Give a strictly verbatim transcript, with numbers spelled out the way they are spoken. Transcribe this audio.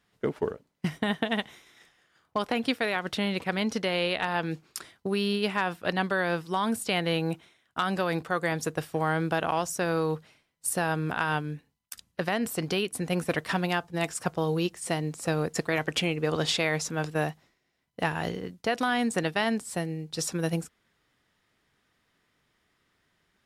go for it. Well, thank you for the opportunity to come in today. Um, we have a number of longstanding ongoing programs at the Forum, but also some um, events and dates and things that are coming up in the next couple of weeks. And so it's a great opportunity to be able to share some of the uh, deadlines and events and just some of the things.